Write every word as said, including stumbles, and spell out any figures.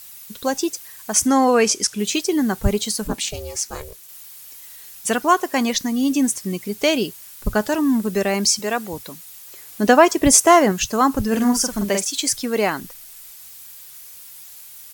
платить, основываясь исключительно на паре часов общения с вами. Зарплата, конечно, не единственный критерий, по которому мы выбираем себе работу. Но давайте представим, что вам подвернулся фантастический вариант.